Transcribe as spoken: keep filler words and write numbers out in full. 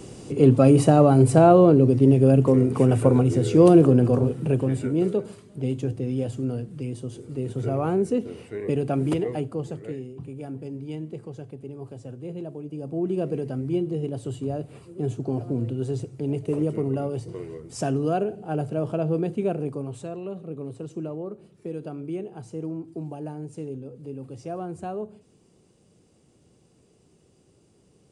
El país ha avanzado en lo que tiene que ver con, con la formalización y con el reconocimiento. De hecho, este día es uno de esos, de esos avances, pero también hay cosas que, que quedan pendientes, cosas que tenemos que hacer desde la política pública, pero también desde la sociedad en su conjunto. Entonces, en este día, por un lado, es saludar a las trabajadoras domésticas, reconocerlas, reconocer su labor, pero también hacer un, un balance de lo, de lo que se ha avanzado